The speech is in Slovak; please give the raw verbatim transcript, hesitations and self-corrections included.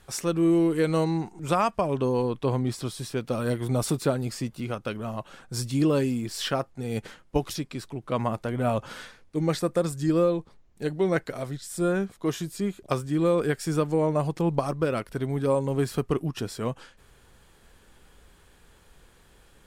sleduju jenom zápal do toho mistrovství světa, jak na sociálních sítích a tak dále. Sdílejí z šatny, pokřiky s klukama a tak dále. Tomáš Tatar sdílel, jak byl na kávičce v Košicích a sdílel, jak si zavolal na hotel Barbera, který mu dělal nový sveper účes, jo.